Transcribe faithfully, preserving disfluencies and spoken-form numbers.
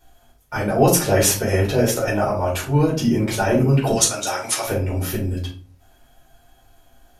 Ein Ausgleichsbehälter ist eine Armatur, die in Klein- und Großanlagen Verwendung findet.